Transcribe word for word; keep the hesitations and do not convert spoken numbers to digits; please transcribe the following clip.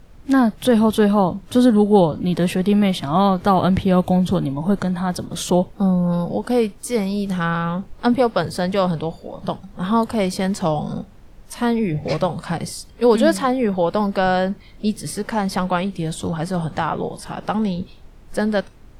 那最后最后就是如果你的学弟妹想要到 N P O 工作，你们会跟他怎么说？嗯，我可以建议他 N P O 本身就有很多活动，然后可以先从参与活动开始，因为我觉得参与活动跟你只是看相关议题的书还是有很大的落差。当你真的